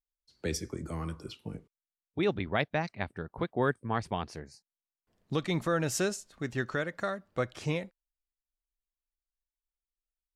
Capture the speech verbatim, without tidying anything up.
it's basically gone at this point. We'll be right back after a quick word from our sponsors. Looking for an assist with your credit card, but can't